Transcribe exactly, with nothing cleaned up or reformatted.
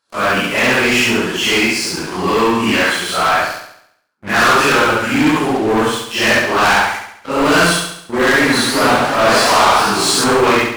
by the animation of the chase and the glow he exercised. Mounted on a beautiful horse, jet black, unless wearing his flat ice box and snow white